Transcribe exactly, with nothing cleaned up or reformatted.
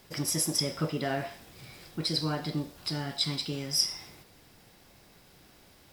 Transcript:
consistency of cookie dough, which is why I didn't uh, change gears.